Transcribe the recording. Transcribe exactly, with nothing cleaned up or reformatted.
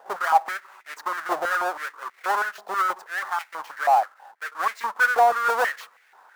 the wrapper, and it's going to be available with a quarter inch through or half inch dry. But once you put it on your wrench,